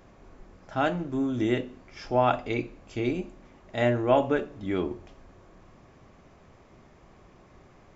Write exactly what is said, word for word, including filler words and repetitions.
Tan Boo Liat, Chua Ek Kay and Robert Yeo